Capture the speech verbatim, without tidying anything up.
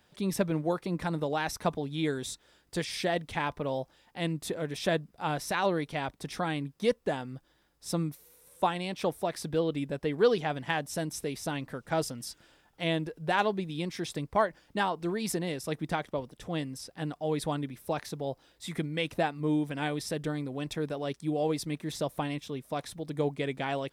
Vikings have been working kind of the last couple years to shed capital and to, or to shed uh, salary cap to try and get them some financial flexibility that they really haven't had since they signed Kirk Cousins. And that'll be the interesting part. Now, the reason is, like we talked about with the Twins, and always wanting to be flexible so you can make that move. And I always said during the winter that, like, you always make yourself financially flexible to go get a guy like